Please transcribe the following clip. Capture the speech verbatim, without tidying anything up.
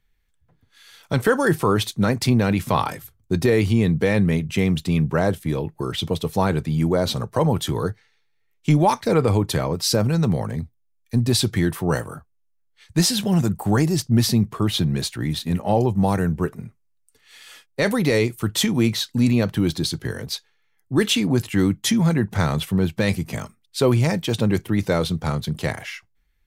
On February first, nineteen ninety-five, the day he and bandmate James Dean Bradfield were supposed to fly to the U S on a promo tour, he walked out of the hotel at seven in the morning and disappeared forever. This is one of the greatest missing person mysteries in all of modern Britain. Every day for two weeks leading up to his disappearance, Ritchie withdrew two hundred pounds from his bank account, so he had just under three thousand pounds in cash.